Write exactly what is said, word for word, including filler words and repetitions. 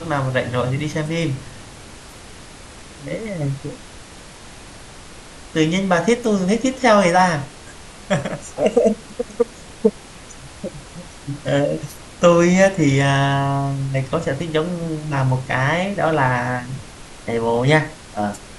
lúc nào mà rảnh rỗi thì đi xem phim. Đấy, tự nhiên bà thích tôi thích thích theo người ta. Ờ, tôi á thì à, này có sở thích giống bà một cái đó là chạy bộ nha. Ờ,